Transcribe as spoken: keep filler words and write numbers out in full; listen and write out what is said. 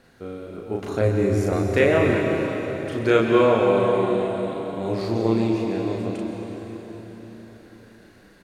euh, auprès des internes. Tout d'abord en, en journée finalement.